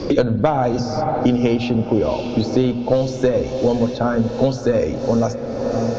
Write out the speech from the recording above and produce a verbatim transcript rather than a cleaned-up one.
Advice in Haitian Creole. You say conseil. One more time. Conseil. On l'a